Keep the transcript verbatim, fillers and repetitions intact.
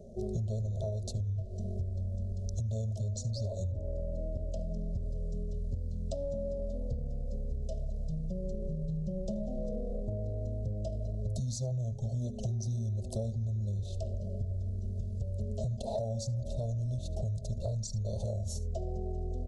in deinem Atem, in deinem ganzen Sein. Die Sonne berührt den See mit goldenem Licht und tausend kleine Lichtpunkte tanzen darauf.